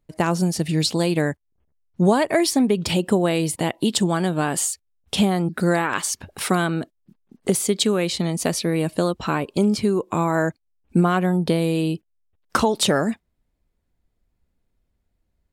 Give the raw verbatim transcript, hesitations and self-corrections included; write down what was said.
thousands of years later, what are some big takeaways that each one of us can grasp from the situation in Caesarea Philippi into our modern day culture